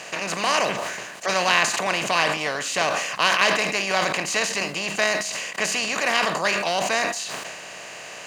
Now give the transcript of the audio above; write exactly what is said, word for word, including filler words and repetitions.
model for the last twenty-five years. So I, I think that you have a consistent defense. Because, see, you can have a great offense,